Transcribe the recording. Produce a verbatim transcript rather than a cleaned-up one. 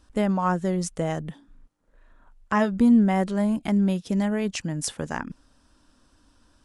their mother is dead. I've been meddling and making arrangements for them.